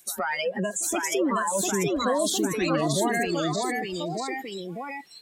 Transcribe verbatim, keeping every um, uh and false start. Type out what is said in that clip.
Friday, about Friday, miles from the coast, training, border, border, training, border,